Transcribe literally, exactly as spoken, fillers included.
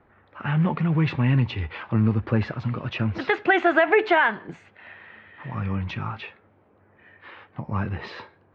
I'm not going to waste my energy on another place that hasn't got a chance. But this place has every chance. Not while you're in charge. Not like this.